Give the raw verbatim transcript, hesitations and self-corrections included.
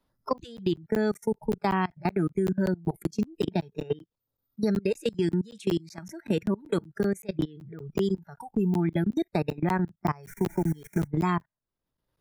công ty điện cơ Fukuda đã đầu tư hơn một phẩy chín tỷ Đài tệ nhằm để xây dựng dây chuyền sản xuất hệ thống động cơ xe điện đầu tiên và có quy mô lớn nhất tại Đài Loan tại khu công nghiệp Đồng La.